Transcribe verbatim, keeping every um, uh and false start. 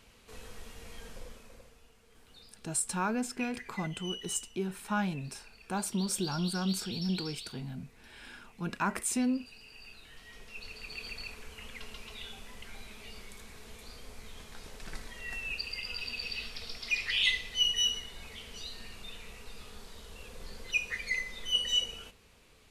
Das Tagesgeldkonto ist Ihr Feind. Das muss langsam zu Ihnen durchdringen. Und Aktien